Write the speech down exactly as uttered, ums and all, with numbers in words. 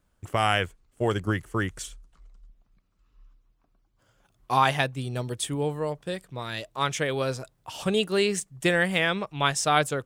five for the Greek Freaks. I had the number two overall pick. My entree was honey glazed dinner ham. My sides are